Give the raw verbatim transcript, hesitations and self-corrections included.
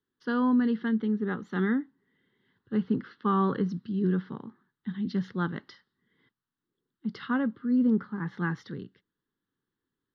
so many fun things about summer, but I think fall is beautiful, and I just love it. I taught a breathing class last week.